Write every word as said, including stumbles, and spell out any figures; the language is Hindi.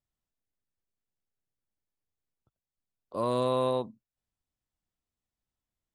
अ